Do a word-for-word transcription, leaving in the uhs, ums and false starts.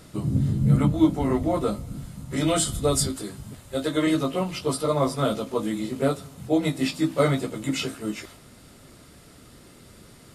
И в любую пору года приносят туда цветы. Это говорит о том, что страна знает о подвиге ребят, помнит и чтит память о погибших летчиках.